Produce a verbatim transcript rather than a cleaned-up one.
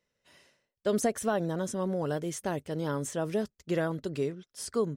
De sex vagnarna som var målade i starka nyanser av rött, grönt och gult, skum,